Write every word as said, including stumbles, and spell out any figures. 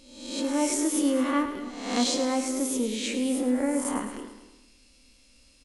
She likes to see you happy, and she likes to see the trees and birds happy.